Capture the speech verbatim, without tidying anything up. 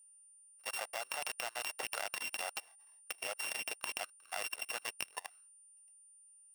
Der Verband hatte damals Pickup-Lieder, die Wertpflicht bestanden meist aus der Regierung.